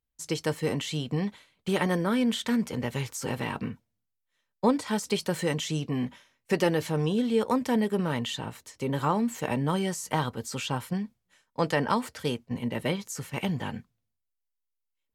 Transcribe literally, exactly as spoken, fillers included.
dich dafür entschieden, dir einen neuen Stand in der Welt zu erwerben. Und hast dich dafür entschieden, für deine Familie und deine Gemeinschaft den Raum für ein neues Erbe zu schaffen und dein Auftreten in der Welt zu verändern.